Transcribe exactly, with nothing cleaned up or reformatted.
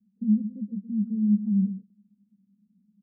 He lifted the sea-green coverlet.